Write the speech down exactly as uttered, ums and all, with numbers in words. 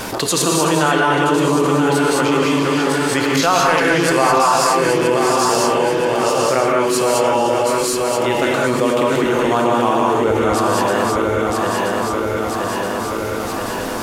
To, co jsme mohli najít, to, co budeme zažít, bych přál každý z vás, opravdu, co je takovým velkým poděkováním Pánu, jak nás